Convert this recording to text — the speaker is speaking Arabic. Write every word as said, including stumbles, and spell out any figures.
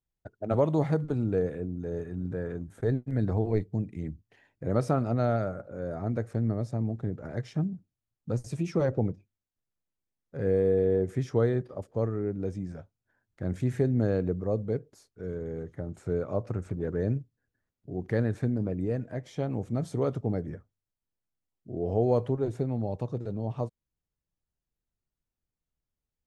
انا برضو احب ال ال ال الفيلم اللي هو يكون ايه، يعني مثلا انا آه، عندك فيلم مثلا ممكن يبقى اكشن بس فيه شويه كوميدي، آه، فيه شويه افكار لذيذه. كان في فيلم لبراد بيت، آه، كان في قطر في اليابان، وكان الفيلم مليان اكشن وفي نفس الوقت كوميديا، وهو طول الفيلم معتقد ان هو حظ